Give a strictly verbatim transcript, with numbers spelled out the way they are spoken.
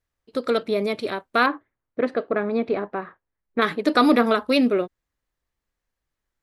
Itu kelebihannya di apa, terus kekurangannya di apa. Nah, itu kamu udah ngelakuin belum?